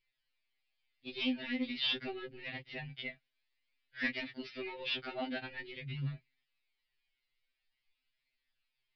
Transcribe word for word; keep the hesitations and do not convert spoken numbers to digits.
Ей нравились шоколадные оттенки, хотя вкус самого шоколада она не любила.